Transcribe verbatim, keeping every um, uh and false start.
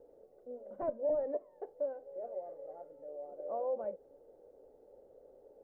I have one. You have a lot of rods and no water. Oh my